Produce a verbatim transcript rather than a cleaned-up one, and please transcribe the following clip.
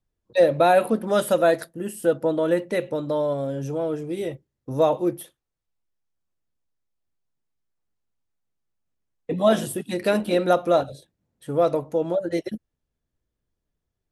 Eh, bah écoute, moi ça va être plus euh, pendant l'été, pendant euh, juin ou juillet, voire août. Et moi je suis quelqu'un qui aime la plage. Tu vois, donc pour moi, l'été,